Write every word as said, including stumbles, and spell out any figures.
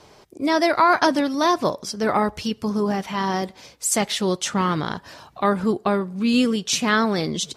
Now, there are other levels. There are people who have had sexual trauma or who are really challenged